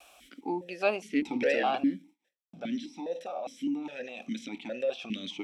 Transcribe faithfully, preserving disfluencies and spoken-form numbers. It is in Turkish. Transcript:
Bu güzel hissettiriyor yani. Bence salata aslında hani mesela kendi açımdan söyleyeyim.